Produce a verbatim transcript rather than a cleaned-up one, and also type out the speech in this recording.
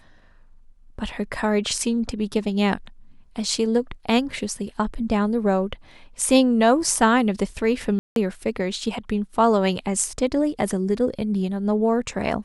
But her courage seemed to be giving out, as she looked anxiously up and down the road, seeing no sign of the three familiar figures she had been following as steadily as a little Indian on the war trail.